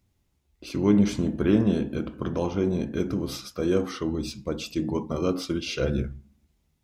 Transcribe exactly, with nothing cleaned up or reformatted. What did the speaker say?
Сегодняшнее прения — это продолжение этого состоявшегося почти год назад совещания.